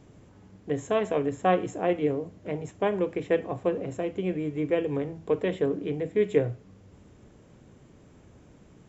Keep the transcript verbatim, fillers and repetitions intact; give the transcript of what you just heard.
The size of the site is ideal and its prime location offers exciting redevelopment potential in the future.